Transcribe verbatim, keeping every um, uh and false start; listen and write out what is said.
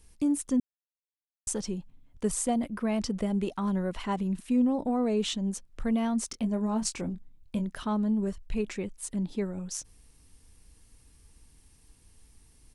instant city. The Senate granted them the honor of having funeral orations pronounced in the rostrum, in common with patriots and heroes.